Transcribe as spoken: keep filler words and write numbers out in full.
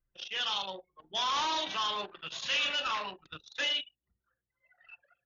Shit all over the walls, all over the ceiling, all over the sink.